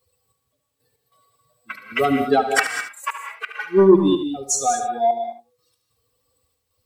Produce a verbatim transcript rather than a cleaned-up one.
Run down through the outside wall.